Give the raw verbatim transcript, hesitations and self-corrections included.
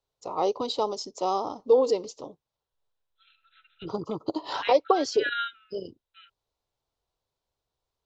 진짜 아이콘 시험은 진짜 너무 재밌어. 아이콘 아이콘 시험. 시 네.